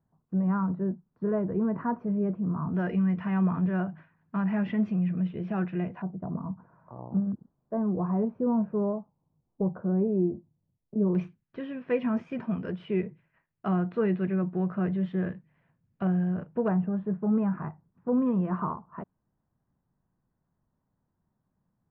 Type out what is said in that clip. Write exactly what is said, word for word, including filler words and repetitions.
怎么样就之类的，因为他其实也挺忙的，因为他要忙着啊，他要申请什么学校之类，他比较忙。哦，嗯，但是我还是希望说，我可以有就是非常系统的去呃做一做这个播客，就是呃不管说是封面还封面也好，还